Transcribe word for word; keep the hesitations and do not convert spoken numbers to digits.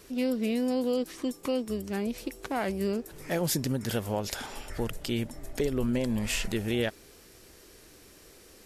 Eu vim danificado. É um sentimento de revolta, porque pelo menos deveria